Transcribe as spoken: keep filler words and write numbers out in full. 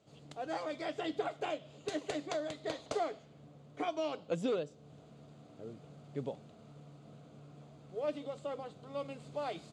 And now we're going to see Dusty. This is where it gets good. Come on. Let's do this. Good ball. Why has he got so much blooming space?